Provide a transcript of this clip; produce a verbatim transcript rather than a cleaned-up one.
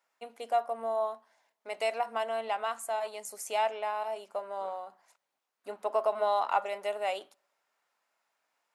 implica como meter las manos en la masa y ensuciarla y como y un poco como aprender de ahí.